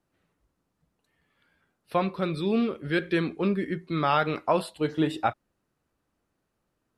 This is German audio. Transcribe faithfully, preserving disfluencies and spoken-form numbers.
Vom Konsum wird dem ungeübten Magen ausdrücklich abgeraten.